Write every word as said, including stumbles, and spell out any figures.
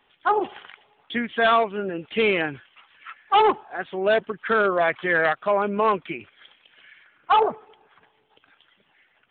Oh. two thousand ten. Oh. That's a leopard cur right there. I call him Monkey. Oh.